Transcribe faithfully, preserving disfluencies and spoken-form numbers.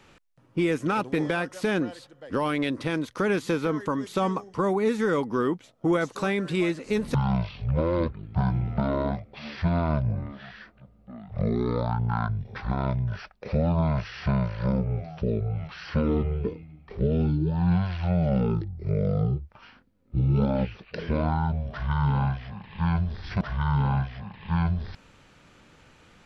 He has not been back since, drawing intense criticism from some pro-Israel groups who have claimed he is innocent.